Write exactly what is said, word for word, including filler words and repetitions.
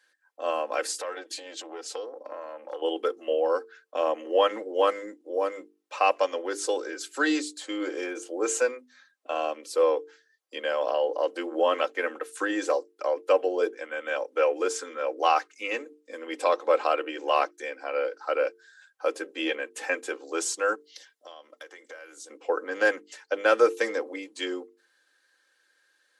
Um, I've started to use a whistle um, a little bit more. Um, one, one, one pop on the whistle is freeze. Two is listen. Um, so, you know, I'll I'll do one. I'll get them to freeze. I'll I'll double it, and then they'll they'll listen. They'll lock in, and we talk about how to be locked in, how to how to how to be an attentive listener. Um, I think that is important. And then another thing that we do